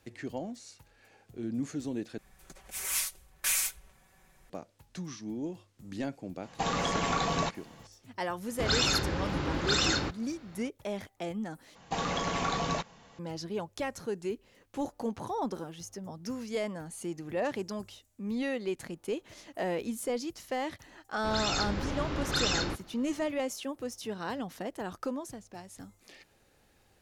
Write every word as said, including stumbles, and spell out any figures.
Récurrence, euh, nous faisons des traitements. Pas toujours bien combattre cette récurrence. Alors vous allez justement nous parler de l'I D R N, imagerie en quatre D, pour comprendre justement d'où viennent ces douleurs et donc mieux les traiter. Euh, il s'agit de faire un, un bilan postural. C'est une évaluation posturale en fait. Alors comment ça se passe ?